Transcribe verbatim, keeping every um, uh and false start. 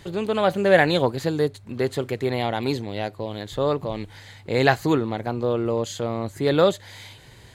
De un tono bastante veraniego, que es el de, de hecho el que tiene ahora mismo, ya con el sol, con el azul marcando los uh, cielos.